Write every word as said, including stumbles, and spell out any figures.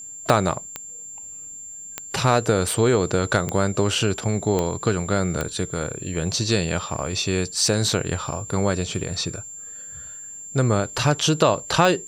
大脑，它的所有的感官都是通过各种各样的这个元器件也好，一些 sensor 也好，跟外界去联系的。那么他知道，他